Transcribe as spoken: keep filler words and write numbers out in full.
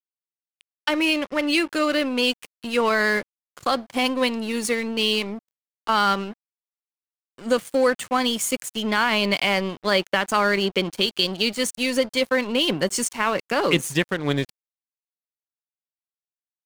I mean, when you go to make your Club Penguin username, um, the four twenty sixty-nine, and like that's already been taken, you just use a different name. That's just how it goes. It's different when it's